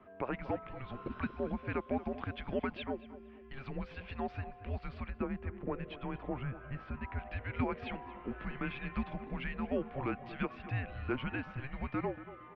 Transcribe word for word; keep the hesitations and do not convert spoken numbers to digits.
Par exemple, ils ont complètement refait la porte d'entrée du grand bâtiment. Ils ont aussi financé une bourse de solidarité pour un étudiant étranger. Et ce n'est que le début de leur action. On peut imaginer d'autres projets innovants pour la diversité, la jeunesse et les nouveaux talents.